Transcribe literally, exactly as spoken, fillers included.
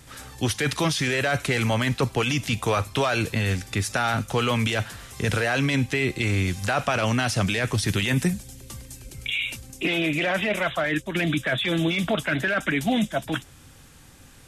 ¿Usted considera que el momento político actual en el que está Colombia eh, realmente eh, da para una asamblea constituyente? Eh, gracias, Rafael, por la invitación. Muy importante la pregunta, porque